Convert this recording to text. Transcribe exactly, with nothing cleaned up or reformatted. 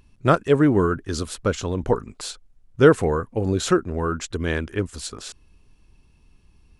Not every word is of special importance. Therefore, only certain words demand emphasis.